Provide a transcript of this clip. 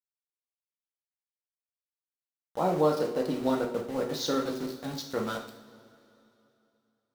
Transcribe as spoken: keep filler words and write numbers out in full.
Why was it that he wanted the boy to serve as his instrument?